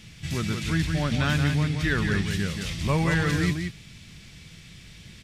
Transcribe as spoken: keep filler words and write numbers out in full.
with a three point nine one gear ratio. Low air leap